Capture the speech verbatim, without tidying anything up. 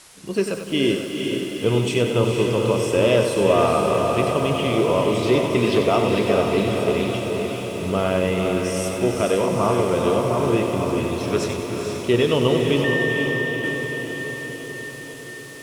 Não sei se é porque eu não tinha tanto, tanto acesso a, principalmente o jeito que eles jogavam, né, que era bem diferente. Mas, pô, cara, eu amava, velho, eu amava ver aqueles vídeos. Tipo assim, querendo ou não, fez um